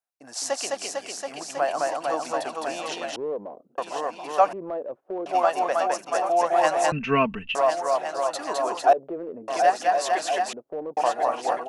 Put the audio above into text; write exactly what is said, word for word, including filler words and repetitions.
In the second, second, second, second, in which my uncle Toby took leisure, he thought he might afford to invest four handsome drawbridges. Two of which I've given an exact description of the former partner's work.